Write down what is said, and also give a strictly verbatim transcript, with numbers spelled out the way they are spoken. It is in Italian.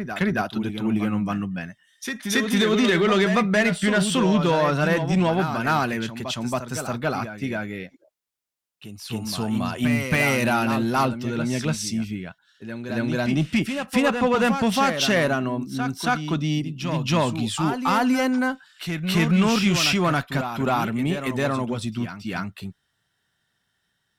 carità, tutti quelli che non vanno bene. Se ti, Se ti devo dire quello che va bene più in assoluto, sarei di nuovo banale, perché c'è un Battlestar Galactica che, che insomma impera nell'alto della mia classifica. Ed è un grande, ed è un grande I P. Fino a poco, Fino a poco tempo, tempo fa c'erano un sacco, un sacco di, di, giochi, di giochi su Alien, Alien che non, che non riuscivano a catturarmi ed erano, ed erano quasi tutti anche, anche in